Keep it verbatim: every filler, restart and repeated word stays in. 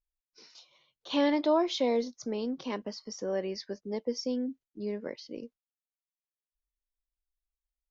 Canadore shares its main campus facilities with Nipissing University.